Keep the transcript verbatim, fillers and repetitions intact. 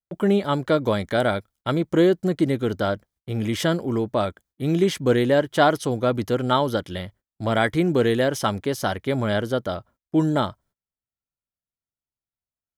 कोंकणी आमकां गोंयकाराक, आमी प्रयत्न कितें करतात, इंग्लिशान उलोवपाक, इंग्लीश बरयल्यार चार चौगां भितर नांव जातलें, मराठीन बरयल्यार सामकें सारकें म्हळ्यार जाता, पूण ना.